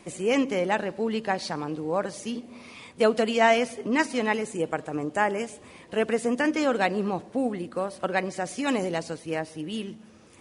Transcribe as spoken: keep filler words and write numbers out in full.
presidente de la República, Yamandu Orsi, de autoridades nacionales y departamentales, representantes de organismos públicos, organizaciones de la sociedad civil,